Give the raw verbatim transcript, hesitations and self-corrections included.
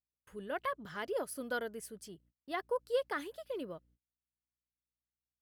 ଫୁଲଟା ଭାରି ଅସୁନ୍ଦର ଦିଶୁଚି । ୟାକୁ କିଏ କାହିଁକି କିଣିବ?